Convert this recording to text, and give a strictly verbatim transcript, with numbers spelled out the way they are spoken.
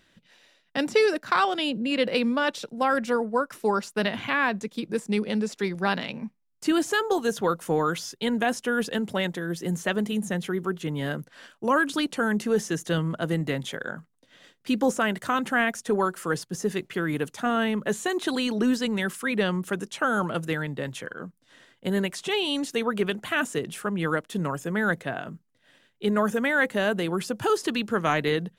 And two, the colony needed a much larger workforce than it had to keep this new industry running. To assemble this workforce, investors and planters in seventeenth century Virginia largely turned to a system of indenture. People signed contracts to work for a specific period of time, essentially losing their freedom for the term of their indenture. And in exchange, they were given passage from Europe to North America. In North America, they were supposed to be provided